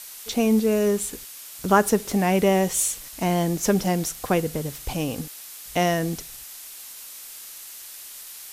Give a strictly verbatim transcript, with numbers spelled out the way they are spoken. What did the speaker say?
changes, lots of tinnitus, and sometimes quite a bit of pain. And